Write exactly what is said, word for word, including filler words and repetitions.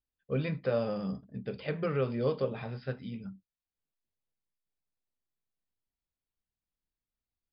قول لي انت انت بتحب الرياضيات ولا حاسسها تقيلة؟